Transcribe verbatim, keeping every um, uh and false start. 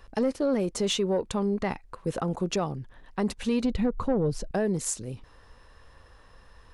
A little later she walked on deck with Uncle John and pleaded her cause earnestly.